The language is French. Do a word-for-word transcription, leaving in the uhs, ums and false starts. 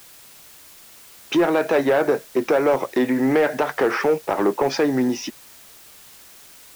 Pierre Lataillade est alors élu maire d'Arcachon par le conseil municipal.